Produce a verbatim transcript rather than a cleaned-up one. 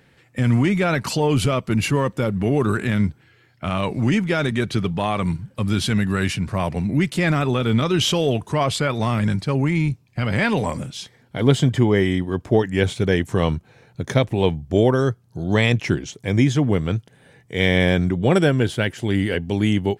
And we got to close up and shore up that border, and uh, we've got to get to the bottom of this immigration problem. We cannot let another soul cross that line until we have a handle on this. I listened to a report yesterday from a couple of border ranchers, and these are women, and one of them is actually, I believe,